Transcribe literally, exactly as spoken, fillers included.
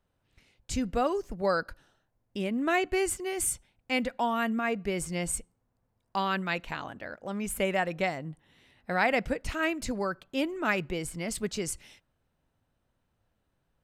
to both work in my business and on my business on my calendar. Let me say that again. All right. I put time to work in my business, which is